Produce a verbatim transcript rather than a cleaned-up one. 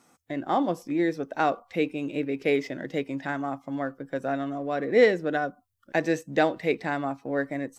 in almost years without taking a vacation or taking time off from work, because I don't know what it is, but I I just don't take time off of work, and it's